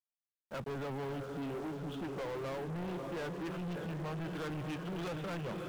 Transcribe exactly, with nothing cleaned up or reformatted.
Après avoir été repoussé par l'armée, qui a définitivement neutralisé tous les assaillants.